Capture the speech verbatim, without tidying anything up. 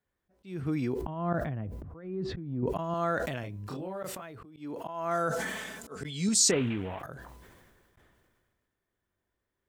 you who you are, and I praise who you are, and I glorify who you are, or who you say you are.